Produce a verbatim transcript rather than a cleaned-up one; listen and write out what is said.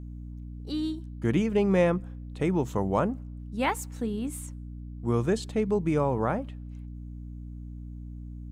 E. Good evening, ma'am. Table for one? Yes, please. Will this table be all right?